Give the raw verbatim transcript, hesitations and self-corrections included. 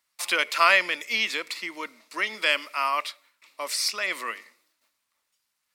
After a time in Egypt, he would bring them out of slavery.